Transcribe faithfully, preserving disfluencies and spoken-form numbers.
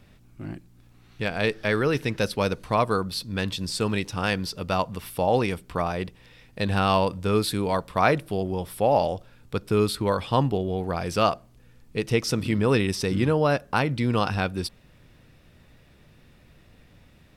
Right. Yeah, I, I really think that's why the Proverbs mention so many times about the folly of pride and how those who are prideful will fall, but those who are humble will rise up. It takes some humility to say, you know what, I do not have this